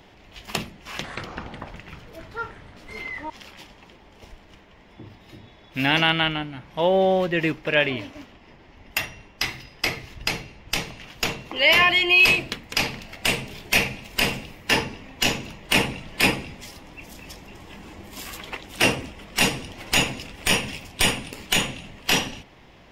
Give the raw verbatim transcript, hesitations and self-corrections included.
ना ना ना ना ना ओ जेडी ऊपर वाली है ले आ रही नहीं